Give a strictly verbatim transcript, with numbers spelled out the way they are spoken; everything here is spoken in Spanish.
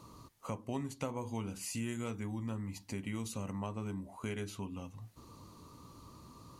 Japón está bajo la siega de una misteriosa armada de mujeres soldado.